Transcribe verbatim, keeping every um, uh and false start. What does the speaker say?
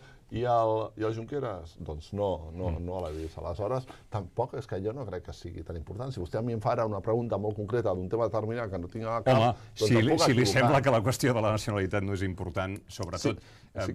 I el, i el Junqueras, doncs no, no, no l'ha vist. Aleshores, tampoc és que jo no crec que sigui tan important. Si vostè a mi em farà una pregunta molt concreta d'un tema determinat que no tinc a cap... Home, doncs si, li, si li sembla que la qüestió de la nacionalitat no és important, sobretot... Sí, sí.